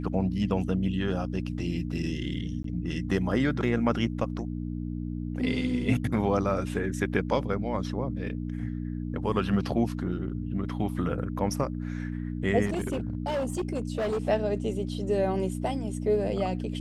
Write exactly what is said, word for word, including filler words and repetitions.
grandi dans un milieu avec des, des, des, des maillots de Real Madrid partout. Et voilà, c'est- c'était pas vraiment un choix, mais, mais voilà, je me trouve que je me trouve là, comme ça. Est-ce Et que c'est pour ça aussi que tu allais faire euh, tes études euh, en Espagne? Est-ce qu'il y a quelque